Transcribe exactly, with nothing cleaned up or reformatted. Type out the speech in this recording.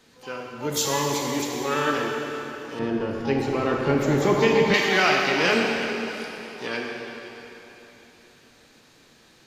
Uh, good songs we used to learn and, and uh, things about our country. It's okay to be patriotic, amen?